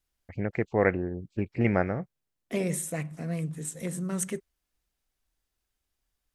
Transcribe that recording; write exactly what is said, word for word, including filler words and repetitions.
Imagino que por el, el clima, ¿no? Exactamente, es, es más que